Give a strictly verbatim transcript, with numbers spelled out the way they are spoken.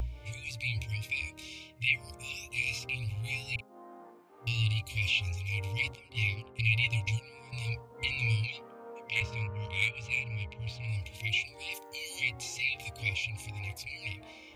who was being profiled, they were all asking really quality questions, and I'd write them down, and I'd either journal on them in the moment, based on where I was at in my personal and professional life, or I'd save the question for the next morning.